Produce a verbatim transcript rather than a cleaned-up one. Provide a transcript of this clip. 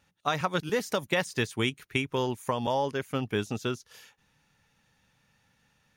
I have a list of guests this week, people from all different businesses.